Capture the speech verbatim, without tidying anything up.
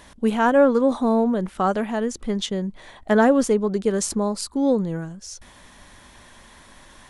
We had our little home, and Father had his pension, and I was able to get a small school near us.